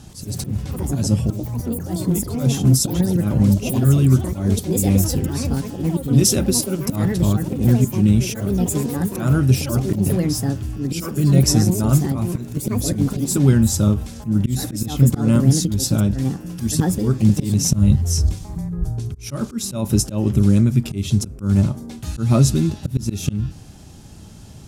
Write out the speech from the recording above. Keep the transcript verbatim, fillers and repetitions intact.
system as a whole. Q and A questions such as that one generally requires quick answers. In this episode of Doc Talk, we interview Janae Sharp, founder of the Sharp Index. Sharp Index is a nonprofit to increase awareness of and reduce physician burnout and suicide through support and data science. Sharp herself has dealt with the ramifications of burnout. Her husband, a physician,